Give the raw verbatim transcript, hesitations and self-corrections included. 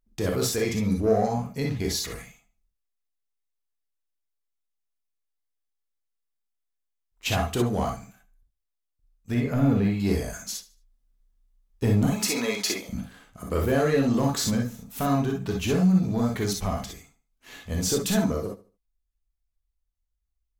Devastating war in history. Chapter one. The Early Years. In nineteen eighteen, a Bavarian locksmith founded the German Workers' Party. In September,